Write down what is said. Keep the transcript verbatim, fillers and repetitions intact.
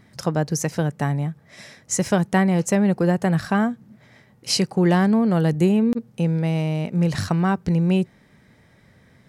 חב"ד הוא ספר התניא. ספר התניא יוצא מנקודת הנחה שכולנו נולדים עם מלחמה פנימית